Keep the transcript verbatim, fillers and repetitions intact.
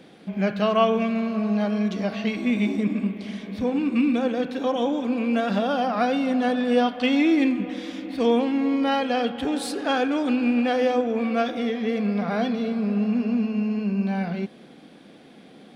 لترون الجحيم ثم لترونها عين اليقين ثم لتسألن يومئذ عن النعيم.